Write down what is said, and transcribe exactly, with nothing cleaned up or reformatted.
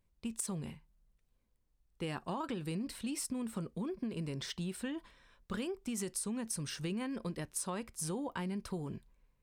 die Zunge. Der Orgelwind fließt nun von unten in den Stiefel, bringt diese Zunge zum Schwingen und erzeugt so einen Ton.